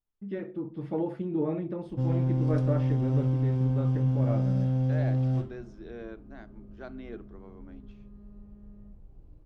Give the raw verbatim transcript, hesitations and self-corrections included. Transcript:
Porque tu, tu falou fim do ano, então suponho que tu vai estar chegando aqui dentro da temporada, né? É, tipo, dez... é, né, janeiro, provavelmente.